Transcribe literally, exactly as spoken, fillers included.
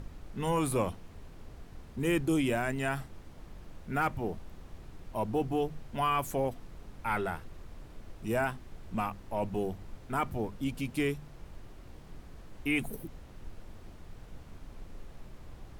n'ụzọ na-edoghị anya napụ ọbụbụ nwaafọ ala ya ma ọ bụ napụ ikike ịkwụ